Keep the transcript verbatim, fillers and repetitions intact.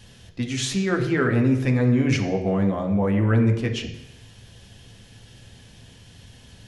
Did you see or hear anything unusual going on while you were in the kitchen?